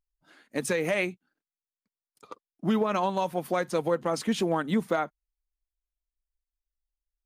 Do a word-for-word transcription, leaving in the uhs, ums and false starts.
and say, hey, we want an unlawful flight to avoid prosecution warrant. U F A P.